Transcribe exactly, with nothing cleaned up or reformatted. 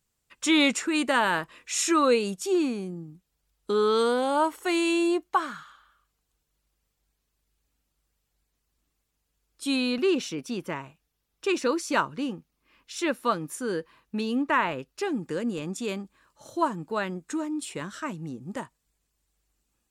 只吹得水尽鹅飞罢。据历史记载，这首小令是讽刺明代正德年间宦官专权害民的。